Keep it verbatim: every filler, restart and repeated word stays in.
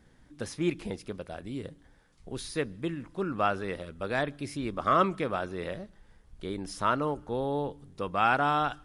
तस्वीर खींच के बता दी है, उससे बिल्कुल वाज़े है, बगैर किसी इबहाम के वाज़े है कि इंसानों को दोबारा